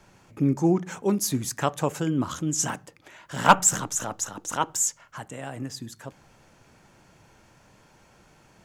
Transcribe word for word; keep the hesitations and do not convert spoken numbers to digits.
Gut und Süßkartoffeln machen satt. Raps, raps, raps, raps, raps, hatte er eine Süßkartoffel.